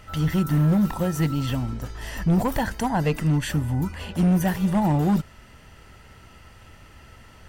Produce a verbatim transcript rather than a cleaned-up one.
inspiré de nombreuses légendes. Nous repartons avec nos chevaux et nous arrivons en haut